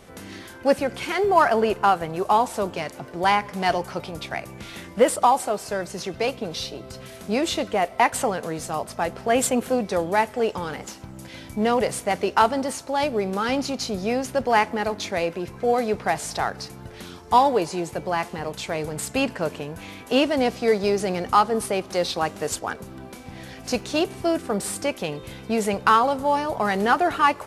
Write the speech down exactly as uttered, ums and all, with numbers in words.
With your Kenmore Elite oven, you also get a black metal cooking tray. This also serves as your baking sheet. You should get excellent results by placing food directly on it. Notice that the oven display reminds you to use the black metal tray before you press start. Always use the black metal tray when speed cooking, even if you're using an oven-safe dish like this one. To keep food from sticking, using olive oil or another high